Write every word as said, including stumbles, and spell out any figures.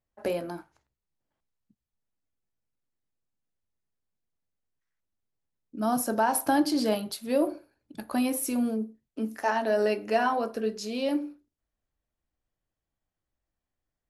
pena. Nossa, bastante gente, viu? Eu conheci um, um cara legal outro dia.